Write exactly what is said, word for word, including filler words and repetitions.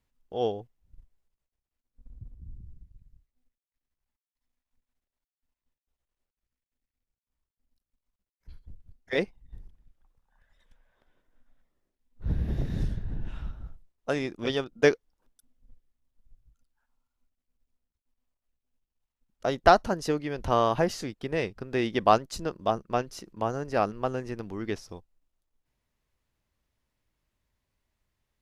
어. 에? 아니, 왜냐면 내가 아니 따뜻한 지역이면 다 할 수 있긴 해. 근데 이게 많지는 많 많지 많은지 안 많은지는 모르겠어.